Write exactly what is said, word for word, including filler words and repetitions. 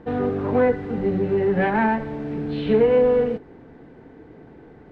Quickly that could change.